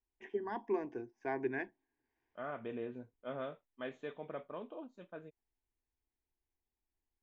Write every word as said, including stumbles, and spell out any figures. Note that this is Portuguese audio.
queimar a planta, sabe, né? Ah, beleza. Aham. Mas você compra pronto ou você faz em...